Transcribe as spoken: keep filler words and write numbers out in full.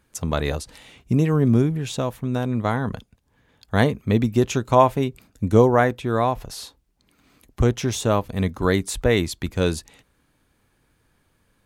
somebody else. You need to remove yourself from that environment, right? Maybe get your coffee and go right to your office. Put yourself in a great space, because